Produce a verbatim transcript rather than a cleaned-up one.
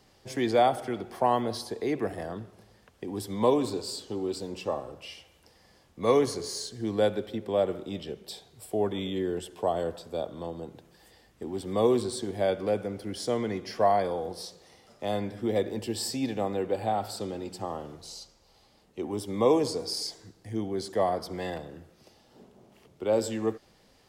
Centuries after the promise to Abraham, it was Moses who was in charge. Moses who led the people out of Egypt forty years prior to that moment. It was Moses who had led them through so many trials and who had interceded on their behalf so many times. It was Moses who was God's man. But as you recall,